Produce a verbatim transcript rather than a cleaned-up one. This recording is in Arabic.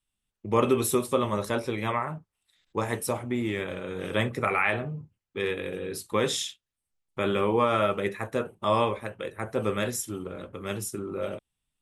وبرضه بالصدفة لما دخلت الجامعة، واحد صاحبي آه، رانكد على العالم بسكواش. فاللي هو بقيت حتى اه حت- بقيت حتى بمارس ال... بمارس